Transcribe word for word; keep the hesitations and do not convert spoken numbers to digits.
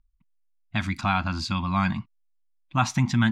Every cloud has a silver lining. Last thing to mention